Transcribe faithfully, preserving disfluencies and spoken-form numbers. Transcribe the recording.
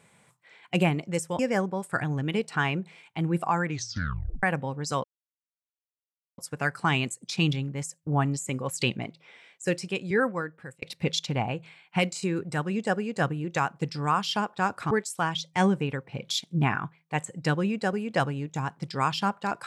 Again, this will be available for a limited time, and we've already seen incredible results with our clients changing this one single statement. So to get your WordPerfect pitch today, head to www.thedrawshop.com forward slash elevator pitch now. That's www.thedrawshop.com